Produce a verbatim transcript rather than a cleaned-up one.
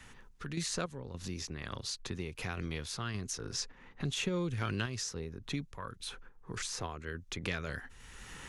produced several of these nails to the Academy of Sciences and showed how nicely the two parts were soldered together.